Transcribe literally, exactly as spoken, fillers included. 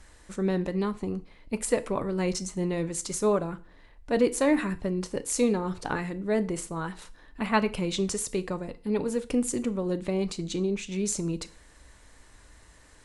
remembered nothing except what related to the nervous disorder, but it so happened that soon after I had read this life, I had occasion to speak of it, and it was of considerable advantage in introducing me to